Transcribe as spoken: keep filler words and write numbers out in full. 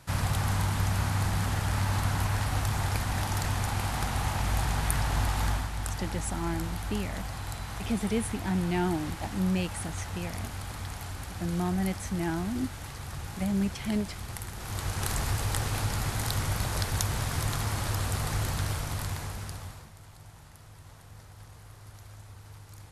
To disarm fear, because it is the unknown that makes us fear it. The moment it's known, then we tend to